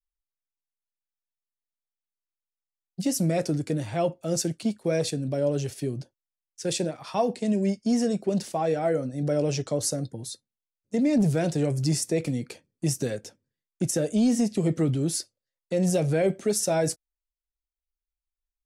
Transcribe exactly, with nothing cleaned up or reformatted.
This method can help answer key questions in the biology field, such as how can we easily quantify iron in biological samples. The main advantage of this technique is that it's easy to reproduce and is a very precise